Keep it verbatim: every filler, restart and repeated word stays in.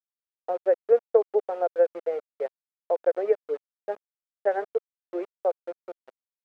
Els adjunts que ocupen la presidència o que no hi aculleixen seran substituïts pels seus suplents.